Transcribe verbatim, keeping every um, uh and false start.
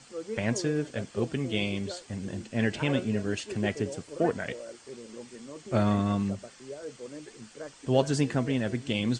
expansive and open games and an entertainment universe connected to Fortnite. Um, the Walt Disney Company and Epic Games